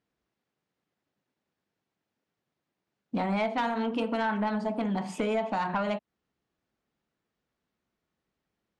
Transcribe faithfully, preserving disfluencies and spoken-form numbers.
يعني هي فعلا ممكن يكون عندها مشاكل نفسية، فحاول